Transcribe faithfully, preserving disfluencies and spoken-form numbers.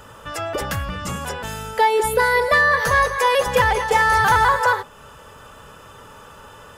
कैसा ना